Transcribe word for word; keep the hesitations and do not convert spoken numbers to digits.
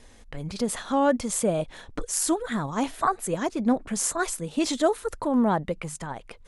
And it is hard to say, but somehow I fancy I did not precisely hit it off with Comrade Bickersdyke.